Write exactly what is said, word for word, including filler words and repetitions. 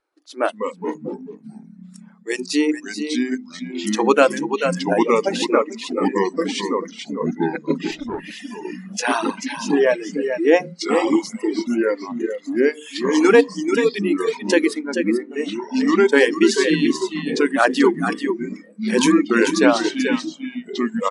있지만 왠지, 왠지, 왠지 저보다는 저보다는 나이가 훨씬 어리시다. 자, 실리아는 의 이 노래 이 노래들이 갑자기 생각이 생각이 이 노래 저희 엠비씨 라디오 라디오 대중 대중자